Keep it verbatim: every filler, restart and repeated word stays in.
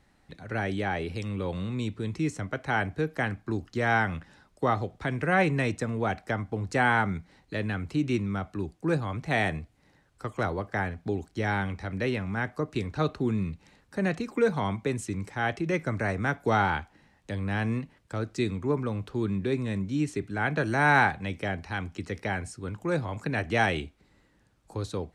รายใหญ่เฮงหลงมีพื้นที่สัมปทานเพื่อการปลูกยางกว่า หกพัน ไร่ในจังหวัดกำปงจามและนำที่ดินมาปลูกกล้วยหอมแทนเขากล่าวว่าการปลูกยางทำได้อย่างมากก็เพียงเท่าทุนขณะที่กล้วยหอมเป็นสินค้าที่ได้กำไรมากกว่าดังนั้นเขาจึงร่วมลงทุนด้วยเงินยี่สิบล้านดอลลาร์ในการทำกิจการสวนกล้วยหอมขนาดใหญ่โฆษก